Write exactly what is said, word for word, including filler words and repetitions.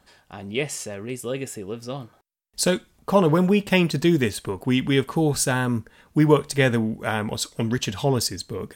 And yes, uh, Rey's legacy lives on. So, Connor, when we came to do this book, we, we of course, um, we worked together um, on Richard Hollis's book,